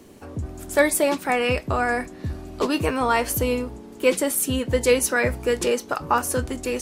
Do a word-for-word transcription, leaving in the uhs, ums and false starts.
Thursday and Friday are a week in the life, so you get to see the days where I have good days, but also the days